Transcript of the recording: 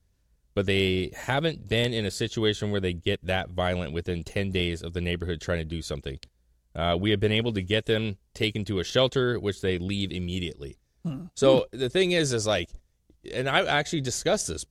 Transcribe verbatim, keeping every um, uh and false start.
but they haven't been in a situation where they get that violent within ten days of the neighborhood trying to do something. Uh, we have been able to get them taken to a shelter, which they leave immediately. Hmm. So the thing is, is like, and I actually discussed this